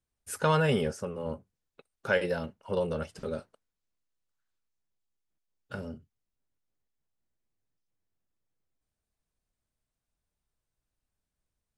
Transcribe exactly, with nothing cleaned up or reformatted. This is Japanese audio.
使わないんよ、その階段、ほとんどの人が。うん。